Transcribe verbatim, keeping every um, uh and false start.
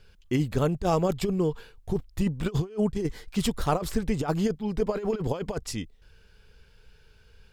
এই গানটা আমার জন্য খুব তীব্র হয়ে উঠে কিছু খারাপ স্মৃতি জাগিয়ে তুলতে পারে বলে ভয় পাচ্ছি।